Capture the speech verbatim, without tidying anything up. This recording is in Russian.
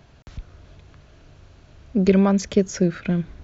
германские цифры